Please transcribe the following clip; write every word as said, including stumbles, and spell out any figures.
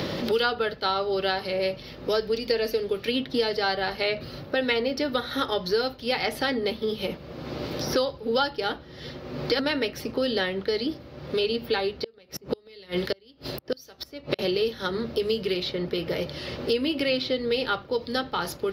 बुरा बर्ताव हो रहा है, बहुत बुरी तरह से उनको ट्रीट किया जा रहा है। पर मैंने जब वहाँ ऑब्जर्व किया ऐसा नहीं है। सो so, हुआ क्या, जब मैं मेक्सिको लैंड करी, मेरी फ़्लाइट जब मेक्सिको में लैंड करी, तो सबसे पहले हम इमिग्रेशन पे गए। इमिग्रेशन में आपको अपना पासपोर्ट